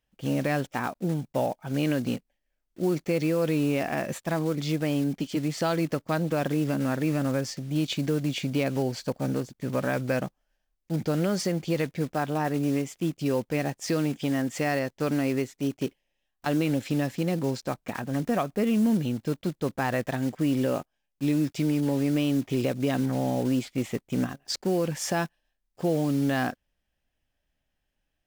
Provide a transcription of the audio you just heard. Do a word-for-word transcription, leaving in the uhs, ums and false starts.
che in realtà un po', a meno di ulteriori eh, stravolgimenti che di solito quando arrivano, arrivano verso il dieci dodici di agosto, quando tutti vorrebbero appunto non sentire più parlare di vestiti o operazioni finanziarie attorno ai vestiti, almeno fino a fine agosto accadono. Però per il momento tutto pare tranquillo. Gli ultimi movimenti li abbiamo visti settimana scorsa con